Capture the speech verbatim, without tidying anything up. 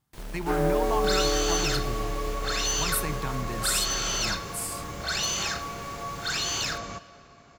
They were no longer eligible once they've done this.